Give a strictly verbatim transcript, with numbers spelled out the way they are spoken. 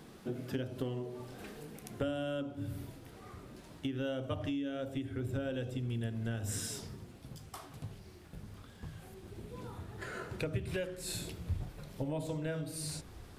tretton. باب إذا بقي في حثالة من الناس. Kapitlet om vad som nämns